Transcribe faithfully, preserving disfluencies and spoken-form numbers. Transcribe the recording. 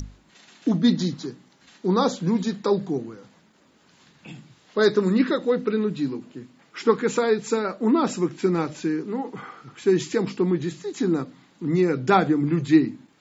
убедите, у нас люди толковые. Поэтому никакой принудиловки. Что касается у нас вакцинации, ну, в связи с тем, что мы действительно не давим людей,